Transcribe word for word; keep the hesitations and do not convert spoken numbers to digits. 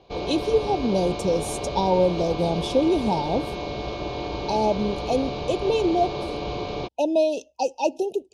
If you have noticed our logo, I'm sure you have, um, and it may look, it may, I, I think it,